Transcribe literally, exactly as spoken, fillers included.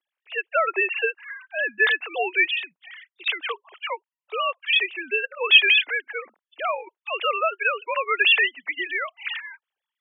neredeyse e, denetim olduğu için içim çok çok rahat bir şekilde alışverişimi yapıyorum. Ya o pazarlar biraz bana böyle şey gibi geliyor.